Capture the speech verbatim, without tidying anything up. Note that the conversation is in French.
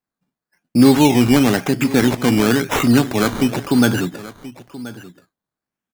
Novo revient dans la capitale espagnole, signant pour l'Atlético Madrid.